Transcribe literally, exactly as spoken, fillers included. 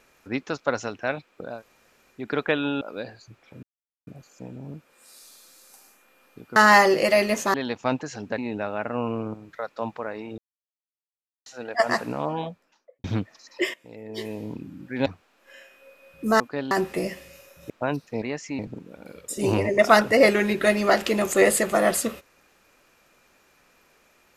Gorditos para saltar. Yo creo que el... A ver... Ah, era elefante. El elefante saltar y le agarra un ratón por ahí. El elefante no. eh, elefante. Elefante, sí. Sí, el elefante es el único animal que no puede separar sus